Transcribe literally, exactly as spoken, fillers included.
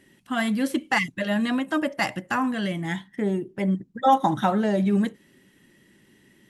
พออายุสิบแปดไปแล้วเนี่ยไม่ต้องไปแตะไปต้องกันเลยนะคือเป็นโลกของเขาเลยยูไม่